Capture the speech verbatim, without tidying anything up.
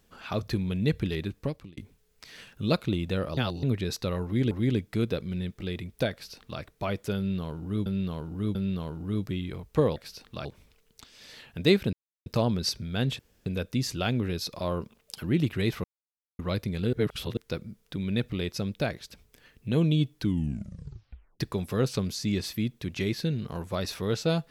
how to manipulate it properly. Luckily, there are languages that are really, really good at manipulating text, like Python or Ruby or Ruby or Ruby or Perl. Like, and David and Thomas mentioned that these languages are really great for writing a little bit to manipulate some text. No need to to convert some C S V to JSON or vice versa.